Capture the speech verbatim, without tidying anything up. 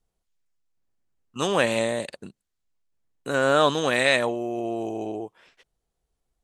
Não é. Não, não é. O